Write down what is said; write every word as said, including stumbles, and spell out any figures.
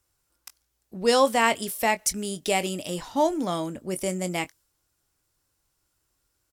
will that affect me getting a home loan within the next